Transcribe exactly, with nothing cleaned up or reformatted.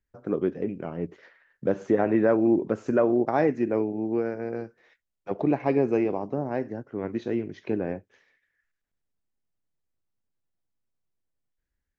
حتى لو بتحن عادي. بس يعني لو بس لو عادي لو لو كل حاجة زي بعضها عادي هاكله، ما عنديش أي مشكلة يعني.